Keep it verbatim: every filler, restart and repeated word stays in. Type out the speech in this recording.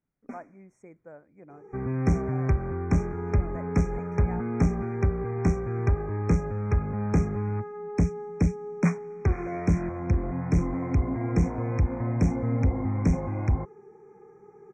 like you said, the, you know,